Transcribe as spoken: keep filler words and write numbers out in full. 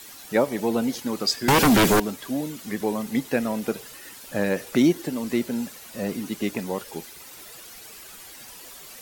Ja, wir wollen nicht nur das hören, wir wollen tun, wir wollen miteinander äh, beten und eben äh, in die Gegenwart Gottes.